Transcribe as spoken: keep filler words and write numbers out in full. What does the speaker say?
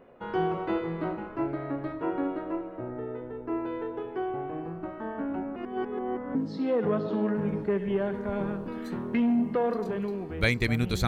Cielo azul que viaja, pintor de nubes. veinte minutos